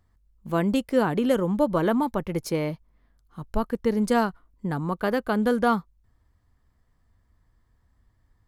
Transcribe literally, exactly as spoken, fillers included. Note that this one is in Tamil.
வண்டிக்கு அடில ரொம்ப பலமா பட்டுடுச்சே, அப்பாக்கு தெரிஞ்சா நம்ம கதை கந்தல் தான்.